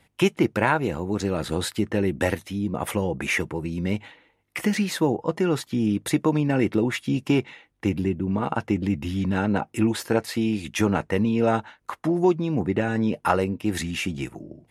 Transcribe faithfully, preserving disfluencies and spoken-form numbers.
Kitty právě hovořila s hostiteli Bertím a Flo Bishopovými, kteří svou otylostí připomínali tlouštíky Tidliduma a Tidlidína na ilustracích Johna Tenniela k původnímu vydání Alenky v říši divů.